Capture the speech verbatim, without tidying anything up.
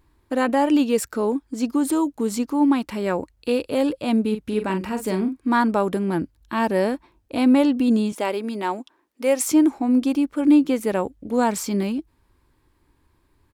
रादार लिगेसखौ जिगुजौ गुजिगु मायथाइयाव ए एल एम भि पि बान्थाजों मान बाउदोंमोन आरो एम एल बिनि जारिमिनाव देरसिन हमगिरिफोरनि गेजेराव गुवारसिनै।